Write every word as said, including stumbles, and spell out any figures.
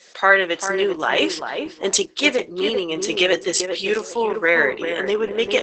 part of its part new of its life, life and to give it meaning and to give it this beautiful rarity. And they would make it